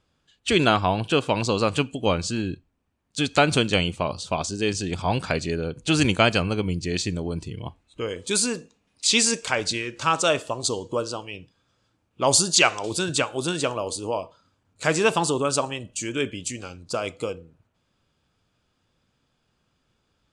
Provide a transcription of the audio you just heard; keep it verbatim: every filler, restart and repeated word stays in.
俊男好像就防守上就不管是就单纯讲以法法师这件事情，好像凯杰的就是你刚才讲那个敏捷性的问题嘛。对，就是其实凯杰他在防守端上面，老实讲啊，我真的讲我真的讲老实话，凯杰在防守端上面绝对比俊男再更